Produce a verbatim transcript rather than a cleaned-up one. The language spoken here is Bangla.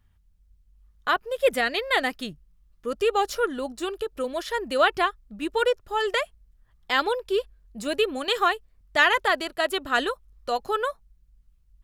আপনি কি জানেন না নাকি প্রতি বছর লোকজনকে প্রমোশন দেওয়াটা বিপরীত ফল দেয়, এমনকি যদি মনে হয় তারা তাদের কাজে ভালো তখনও?